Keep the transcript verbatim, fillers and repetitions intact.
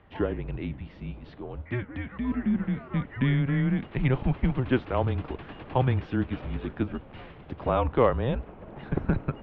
driving an A B C, is going do do do do do do do do do. You know, we were just humming humming circus music because we're the clown car, man.